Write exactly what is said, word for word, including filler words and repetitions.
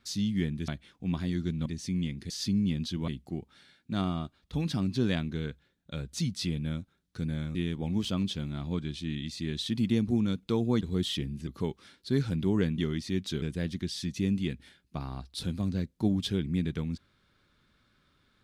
西元的，我们还有一个农历的新年，新年之外可以过。那通常这两个呃季节呢，可能一些网络商城啊，或者是一些实体店铺呢，都会会选折扣，所以很多人有一些折在这个时间点，把存放在购物车里面的东西。